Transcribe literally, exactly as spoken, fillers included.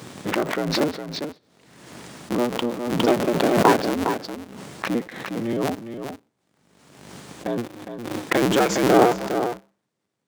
preferences, go to the click new, new, and, and adjust the